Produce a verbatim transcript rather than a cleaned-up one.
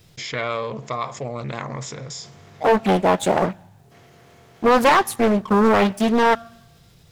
show thoughtful analysis. Okay, gotcha. Well, that's really cool. I did not